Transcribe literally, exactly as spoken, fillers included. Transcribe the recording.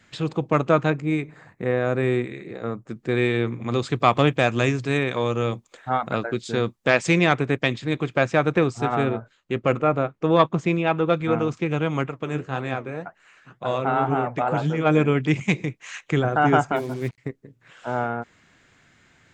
उसको पढ़ता था कि ए, अरे अ, ते- तेरे मतलब उसके पापा भी पैरलाइज्ड है, और हाँ अ, कुछ पैरालाइज्ड है। पैसे ही नहीं आते थे, पेंशन के कुछ पैसे आते थे उससे, फिर हाँ ये पढ़ता था। तो वो आपको सीन याद होगा कि वो लोग हाँ उसके घर में मटर पनीर खाने आते हैं, और वो हाँ हाँ रोटी, बाल खुजली आते वाले थे। रोटी खिलाती है उसकी हाँ मम्मी। हाँ